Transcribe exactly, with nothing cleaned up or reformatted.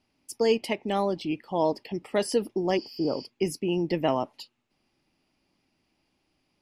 Display technology called compressive light field is being developed.